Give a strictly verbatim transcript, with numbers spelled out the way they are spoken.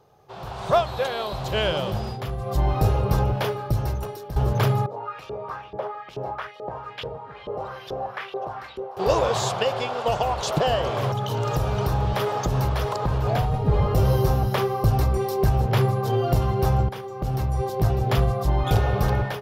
From downtown. Lewis making the Hawks pay.